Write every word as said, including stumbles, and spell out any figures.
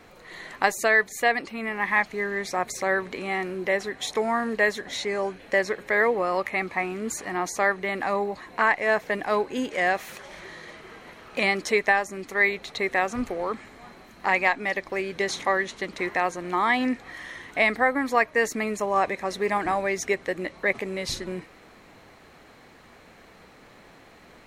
I served seventeen and a half years. I've served in Desert Storm, Desert Shield, Desert Farewell campaigns, and I served in O I F and O E F in two thousand three to two thousand four. I got medically discharged in two thousand nine, and programs like this means a lot because we don't always get the recognition